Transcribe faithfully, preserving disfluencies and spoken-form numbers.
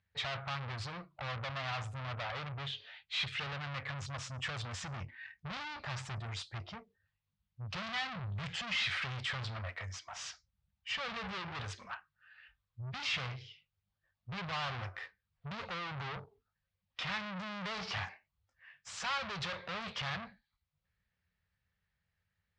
çarpan gözün orada ne yazdığına dair bir şifreleme mekanizmasını çözmesi değil. Neyi kastediyoruz peki? Genel bütün şifreyi çözme mekanizması. Şöyle diyebiliriz buna. Bir şey, bir varlık, bir olgu kendindeyken, sadece oyken